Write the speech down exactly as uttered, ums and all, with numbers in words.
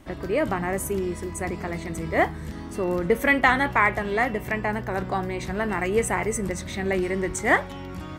இருக்கக்கூடிய Banarasi silk saree collections இது. So டிஃப்ரெண்ட்டான பேட்டர்னில் டிஃப்ரெண்ட்டான கலர் காம்பினேஷனில் நிறைய sarees இந்த செக்ஷனில் இருந்துச்சு.